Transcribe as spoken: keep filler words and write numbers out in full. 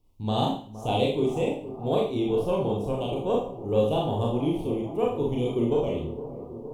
মা, ছাৰে কৈছে মই এই বছৰ মঞ্চৰ নাটকত ৰজা মহাবলীৰ চৰিত্ৰত অভিনয় কৰিব পাৰিম।